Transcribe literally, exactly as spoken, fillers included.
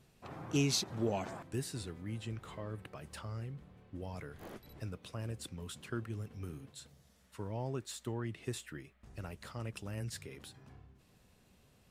is water. This is a region carved by time, water, and the planet's most turbulent moods. For all its storied history and iconic landscapes,